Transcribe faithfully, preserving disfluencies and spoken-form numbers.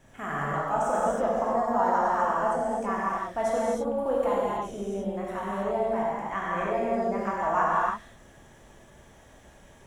ค่ะแล้วก็ส่วนที่เกี่ยวข้องเรียบร้อยแล้วค่ะก็จะมีการประชุมพูดคุยกันอีกทีนึงนะคะในเรื่องแบบอ่าในเรื่องนี้นะคะแต่ว่า